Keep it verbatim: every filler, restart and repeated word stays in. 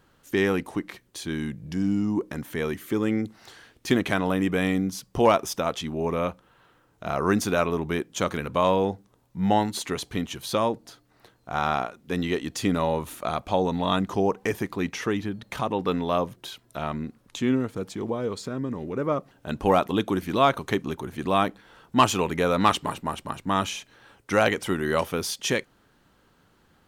fairly quick to do and fairly filling. Tin of cannellini beans, pour out the starchy water, uh, rinse it out a little bit, chuck it in a bowl, monstrous pinch of salt. Uh, then you get your tin of uh, pole and line caught, ethically treated, cuddled and loved um, tuna, if that's your way, or salmon or whatever, and pour out the liquid if you like, or keep the liquid if you'd like. Mush it all together, mush, mush, mush, mush, mush. Drag it through to your office, check